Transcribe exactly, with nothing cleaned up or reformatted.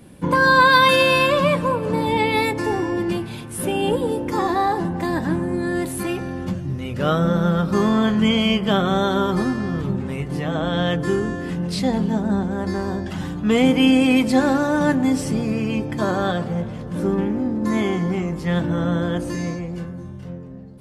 निगाहों निगाहों में जादू चलाना मेरी जान सीखा है तुमने जहाँ से।